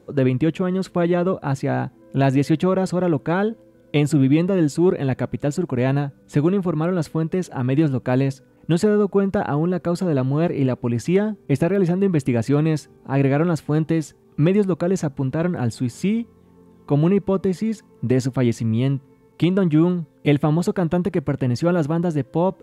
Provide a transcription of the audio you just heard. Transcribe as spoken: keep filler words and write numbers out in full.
de veintiocho años fue hallado hacia las dieciocho horas hora local en su vivienda del sur en la capital surcoreana. Según informaron las fuentes a medios locales, no se ha dado cuenta aún la causa de la muerte y la policía está realizando investigaciones, agregaron las fuentes. Medios locales apuntaron al suicidio como una hipótesis de su fallecimiento. Kim Do-young, el famoso cantante que perteneció a las bandas de pop